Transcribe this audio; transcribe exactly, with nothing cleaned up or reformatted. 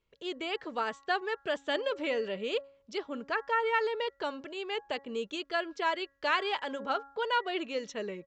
ई देखि वास्तवमे प्रसन्न भेल रही जे हुनका कार्यालयमे कम्पनीमे तकनीकी कर्मचारीक कार्य अनुभव कोना बढ़ि गेल छलैक।